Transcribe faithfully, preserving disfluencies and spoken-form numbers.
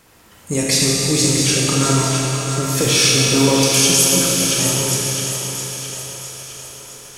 Jak się później przekonano, wyższy był od wszystkich uczniów.